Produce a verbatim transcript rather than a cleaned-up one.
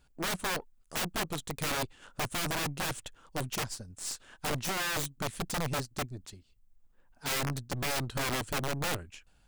Wherefore I purpose to carry her father a gift of jacinths and jewels befitting his dignity, and demand her of him in marriage.